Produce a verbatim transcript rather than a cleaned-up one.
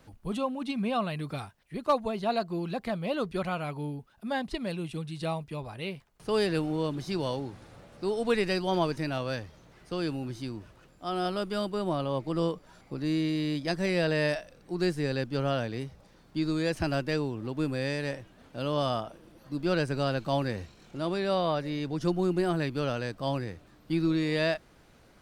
ဗိုလ်ချုပ်မှူးကြီးမင်းအောင်လှိုင်တို့ကရွေးကောက်ပွဲရလဒ်ကိုလက်ခံမယ်လို့ပြောထားတာကိုအမှန်ဖြစ်မယ်လို့ယုံကြည်ကြောင်းပြောပါတယ်စိုးရိမ်လို့မရှိပါဘူးသူဥပဒေတိုင်းသွားမှာပဲထင်တာပဲစိုးရိမ်မှုမရှိဘူးအာဏာလွှဲပြောင်းပွဲမှာတော့ကိုတို့ကိုဒီရခိုင်ရလဲဥသိစေရလဲပြောထားတယ်လေပြည်သူရဲ့ဆန္ဒတဲကိုလုပ်ပေးမယ်တဲ့အဲ့တော့သူပြောတဲ့စကားလည်းကောင်းတယ်နောက်ပြီးတော့ဒီဗိုလ်ချုပ်မှူးကြီးမင်းအောင်လှိုင်ပြောတာလည်းကောင်းတယ်ပြည်သူတွေရဲ့